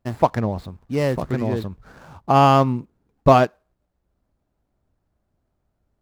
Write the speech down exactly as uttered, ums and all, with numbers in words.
Yeah. Fucking awesome. Yeah, it's fucking awesome. Good. Um, but